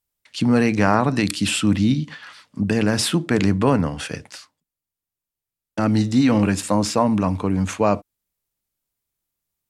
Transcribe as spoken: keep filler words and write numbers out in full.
qui me regarde et qui sourit, ben la soupe, elle est bonne en fait. À midi, on reste ensemble encore une fois.